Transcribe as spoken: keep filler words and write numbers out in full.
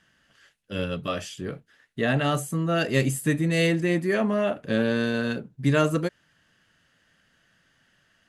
e, başlıyor. Yani aslında ya istediğini elde ediyor ama e, biraz da böyle